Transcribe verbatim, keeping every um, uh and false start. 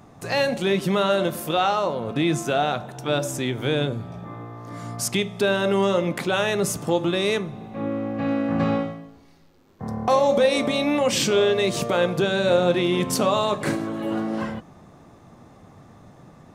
Endlich mal eine Frau, die sagt, was sie will. Es gibt da nur ein kleines Problem. Oh Baby, nuschel nicht beim Dirty Talk.